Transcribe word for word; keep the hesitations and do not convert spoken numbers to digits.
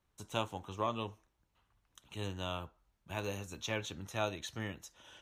It's a tough one because Rondo can uh, have that has that championship mentality experience.